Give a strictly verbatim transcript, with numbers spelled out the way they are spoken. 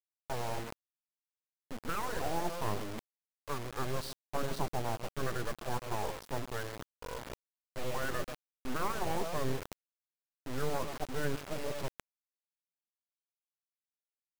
um, very often, and, and this brings up an opportunity to talk about something uh, related, very often you are being told to